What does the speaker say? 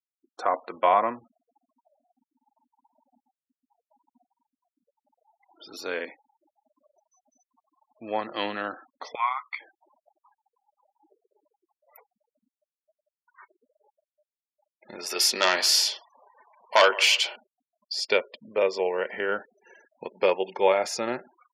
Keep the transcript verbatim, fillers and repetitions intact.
top to bottom. This is a one owner clock. Is this nice arched stepped bezel right here with beveled glass in it.